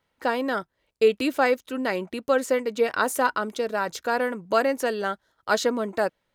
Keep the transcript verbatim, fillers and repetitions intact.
कांय ना एटी five two ninety percent जें आसा आमचें राजकारण बरें चल्लां अशें म्हणटात.